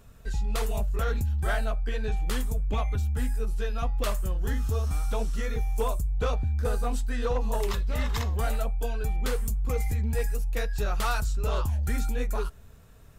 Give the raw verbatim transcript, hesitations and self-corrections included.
You know I'm flirty, riding up in this wiggle, bumping speakers and I'm puffing reefer. Don't get it fucked up, cause I'm still holding eagle. Run up on this whip, you pussy niggas catch a hot slug. These niggas